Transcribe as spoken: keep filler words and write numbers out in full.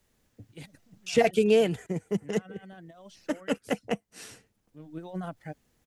Yeah, no, checking in. No, no, no, no shorts. we, we will not prep.